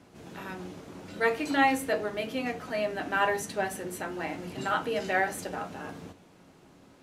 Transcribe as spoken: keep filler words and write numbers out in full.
um, recognize that we're making a claim that matters to us in some way, and we cannot be embarrassed about that.